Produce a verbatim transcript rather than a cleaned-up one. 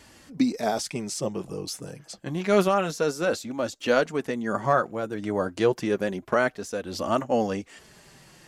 be asking some of those things. And he goes on and says this, you must judge within your heart whether you are guilty of any practice that is unholy